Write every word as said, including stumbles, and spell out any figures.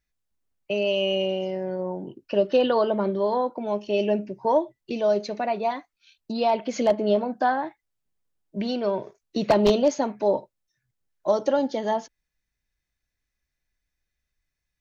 eh, creo que lo, lo mandó como que lo empujó y lo echó para allá, y al que se la tenía montada vino y también le zampó otro hinchazazo